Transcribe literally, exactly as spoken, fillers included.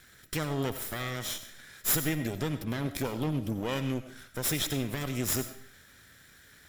que ela faz, sabendo eu de antemão que ao longo do ano vocês têm várias